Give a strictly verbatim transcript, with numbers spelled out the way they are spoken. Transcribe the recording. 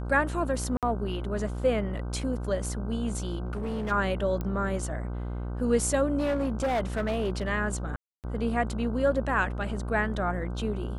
Grandfather Smallweed was a thin, toothless, wheezy, green-eyed old miser who was so nearly dead from age and asthma that he had to be wheeled about by his granddaughter Judy.